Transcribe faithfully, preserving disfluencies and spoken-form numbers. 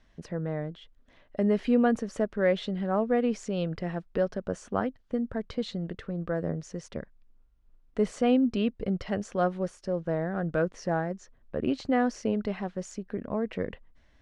since her marriage, and the few months of separation had already seemed to have built up a slight thin partition between brother and sister. The same deep, intense love was still there on both sides, but each now seemed to have a secret orchard,